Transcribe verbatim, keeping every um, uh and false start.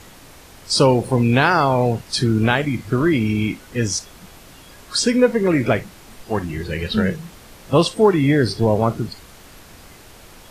So from now to ninety-three is significantly like forty years, I guess, right? Mm-hmm. Those forty years, do I want to